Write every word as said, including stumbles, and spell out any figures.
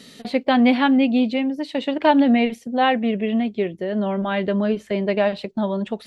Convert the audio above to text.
Gerçekten ne hem ne giyeceğimizi şaşırdık hem de mevsimler birbirine girdi. Normalde Mayıs ayında gerçekten havanın çok